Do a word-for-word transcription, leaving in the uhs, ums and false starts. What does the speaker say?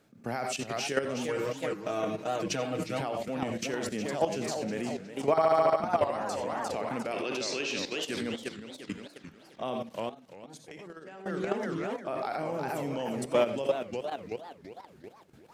Perhaps you could share them with um, the gentleman from California who chairs the Intelligence Committee, who are talking about legislation, giving them. Um, on this paper, uh, I don't have a few moments, but I'd love